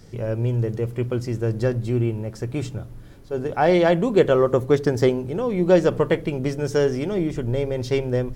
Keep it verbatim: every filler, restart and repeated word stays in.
I mean that F C C C is the judge, jury and executioner. So the, I, I do get a lot of questions saying, you know, you guys are protecting businesses, you know, you should name and shame them.